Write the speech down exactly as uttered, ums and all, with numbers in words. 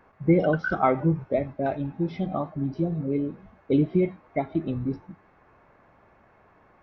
They also argued that the inclusion of museums will alleviate traffic in this.